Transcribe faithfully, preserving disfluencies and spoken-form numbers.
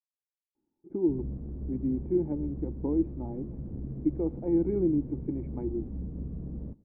tour with you two having a boys' night because I really need to finish my week.